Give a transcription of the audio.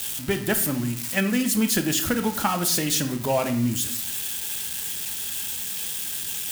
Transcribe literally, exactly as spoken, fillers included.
a bit differently and leads me to this critical conversation regarding music.